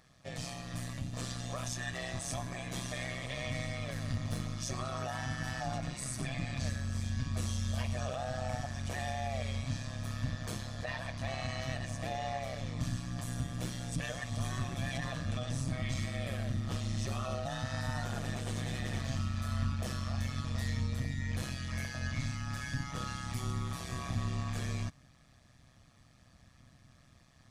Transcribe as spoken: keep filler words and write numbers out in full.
Rushing in so many fear. Should I be sweet? Like a love decay that I can't escape. Staring through the atmosphere. Should I be sweet?